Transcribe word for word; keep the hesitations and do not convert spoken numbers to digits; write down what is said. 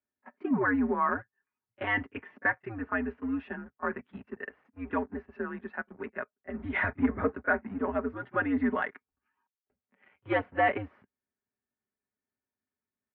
accepting where you are and expecting to find a solution are the key to this. You don't necessarily just have to wake up and be happy about the fact that you don't have as much money as you'd like. Yes, that is